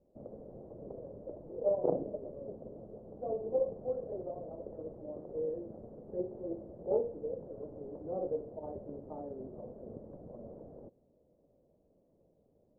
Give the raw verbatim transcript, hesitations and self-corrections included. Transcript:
So the most important thing about healthcare reform is basically most of it, or none of it applies to the entire healthcare reform.